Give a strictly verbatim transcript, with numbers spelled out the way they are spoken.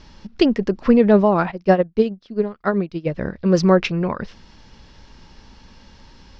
you'd think that the Queen of Navarre had got a big Huguenot army together and was marching north.